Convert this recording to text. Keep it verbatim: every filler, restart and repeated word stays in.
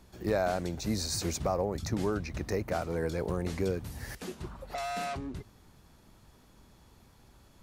Yeah, I mean, Jesus, there's about only two words you could take out of there that were any good. Um,